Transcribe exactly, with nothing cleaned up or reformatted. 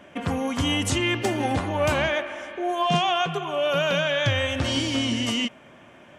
不一去不回，我对